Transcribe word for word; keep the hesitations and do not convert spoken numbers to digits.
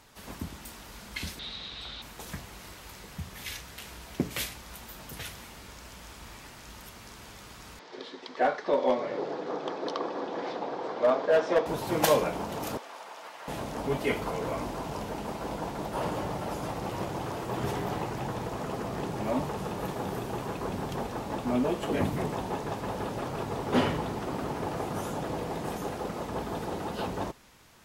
Tak to ono je. No a teraz si opustím dole. Utiekol vám. No. No dočkaj.